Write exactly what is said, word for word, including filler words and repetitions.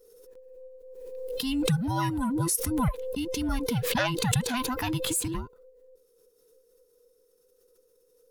কিন্তু মই মোৰ বস্তুবোৰ ইতিমধ্যে ফ্লাইটত উঠাই থকা দেখিছিলোঁ।